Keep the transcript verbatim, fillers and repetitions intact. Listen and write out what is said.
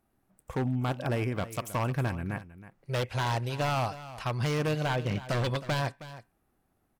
คลุมมัดอะไรแบบซับซ้อนขนาดนั้นน่ะในพลานนี่ก็ทำให้เรื่องราวใหญ่โตมาก